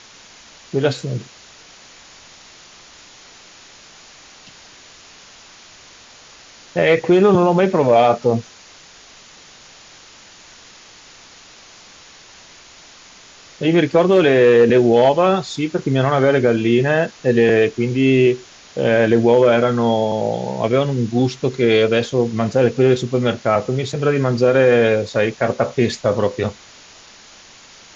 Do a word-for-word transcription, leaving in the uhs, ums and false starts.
della storia. Eh, quello non l'ho mai provato. E io mi ricordo le, le uova, sì, perché mia nonna aveva le galline e le- quindi eh, le uova erano, avevano un gusto che adesso mangiare quelle del supermercato mi sembra di mangiare, sai, cartapesta proprio.